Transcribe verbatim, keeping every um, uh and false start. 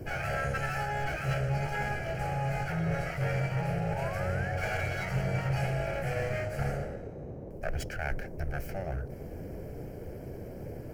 That was track number four.